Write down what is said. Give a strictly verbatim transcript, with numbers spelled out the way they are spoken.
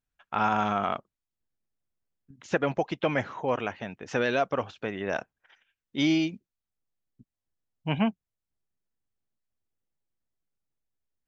ah, se ve un poquito mejor la gente, se ve la prosperidad. Y ujú,